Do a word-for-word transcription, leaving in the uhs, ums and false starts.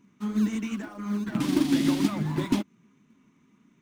They gon' know. They gon'